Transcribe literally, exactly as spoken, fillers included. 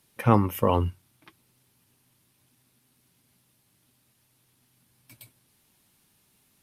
come from?